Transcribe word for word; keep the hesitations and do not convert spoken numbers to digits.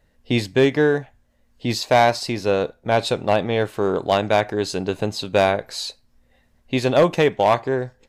He's bigger, he's fast, he's a matchup nightmare for linebackers and defensive backs. He's an okay blocker,